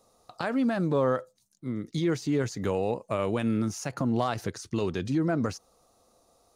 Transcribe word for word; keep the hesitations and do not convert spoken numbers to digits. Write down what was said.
I remember um, years, years ago uh, when Second Life exploded. Do you remember?